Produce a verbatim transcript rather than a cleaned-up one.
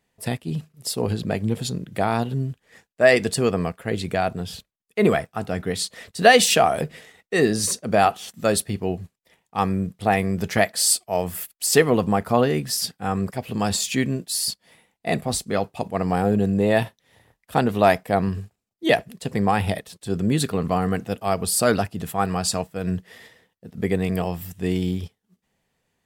Taki, saw his magnificent garden. They, the two of them are crazy gardeners. Anyway, I digress. Today's show is about those people. I'm playing the tracks of several of my colleagues, um, a couple of my students, and possibly I'll pop one of my own in there. Kind of like, um, yeah, tipping my hat to the musical environment that I was so lucky to find myself in at the beginning of the